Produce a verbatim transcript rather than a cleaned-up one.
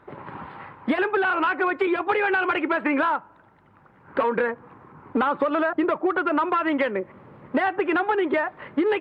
எலும்பில்லாத நாக்க வச்சு எப்படி வேணாலும் மடக்கி பேசுறீங்களா? கவுண்டர், நான் சொல்லல இந்த கூட்டத்தை நம்பாதீங்கன்னு. நேத்துக்கு நம்பினீங்க, இன்னைக்கு